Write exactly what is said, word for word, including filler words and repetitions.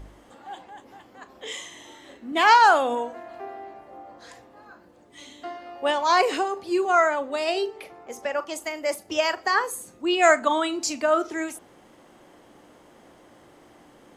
No. Well, I hope you are awake. Espero que estén despiertas. We are going to go through